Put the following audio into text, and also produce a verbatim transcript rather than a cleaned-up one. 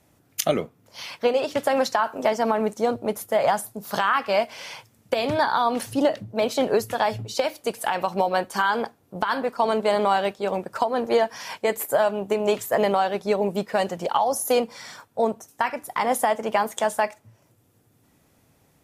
Hallo. René, ich würde sagen, wir starten gleich einmal mit dir und mit der ersten Frage. Denn ähm, viele Menschen in Österreich beschäftigt es einfach momentan. Wann bekommen wir eine neue Regierung? Bekommen wir jetzt ähm, demnächst eine neue Regierung? Wie könnte die aussehen? Und da gibt es eine Seite, die ganz klar sagt,